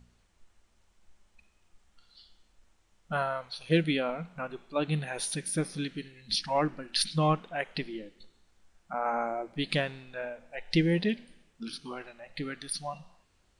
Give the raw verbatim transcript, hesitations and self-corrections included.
Um, so here we are. Now the plugin has successfully been installed, but it's not active yet. Uh, we can uh, activate it. Let's go ahead and activate this one.